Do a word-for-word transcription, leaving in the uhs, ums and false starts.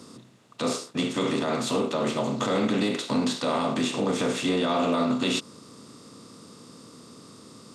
Das liegt wirklich lange zurück. Da habe ich noch in Köln gelebt und da habe ich ungefähr vier Jahre lang richtig